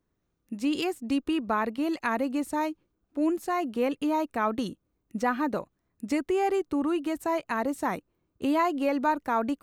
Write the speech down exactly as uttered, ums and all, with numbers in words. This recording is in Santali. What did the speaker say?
ᱡᱤ ᱮᱥ ᱰᱤ ᱯᱤ ᱵᱟᱨᱜᱮᱞ ᱟᱨᱮ ᱜᱮᱥᱟᱭ ᱯᱩᱱ ᱥᱟᱭ ᱜᱮᱞ ᱮᱭᱟᱭ ᱠᱟᱣᱰᱤ, ᱡᱟᱦᱟᱸ ᱫᱚ ᱡᱟᱹᱛᱤᱭᱟᱹᱨᱤ ᱛᱩᱨᱩᱭ ᱜᱮᱥᱟᱭ ᱟᱨᱮ ᱥᱟᱭ ᱮᱭᱟᱭ ᱜᱮᱞ ᱵᱟᱨ ᱠᱟᱣᱰᱤ